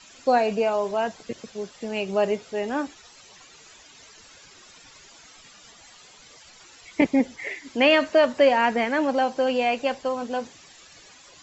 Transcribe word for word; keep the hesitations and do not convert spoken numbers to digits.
को आइडिया होगा तो पूछती हूँ एक बार इससे ना। नहीं अब तो अब तो याद है ना, मतलब अब तो ये है कि अब तो मतलब